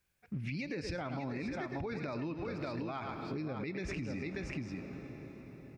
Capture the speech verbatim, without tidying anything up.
Via descer a mão neles depois da luta, depois da luta, coisa bem esquisita, bem esquisita.